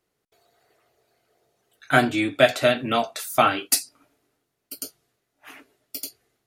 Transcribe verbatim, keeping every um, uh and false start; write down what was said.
And you better not fight.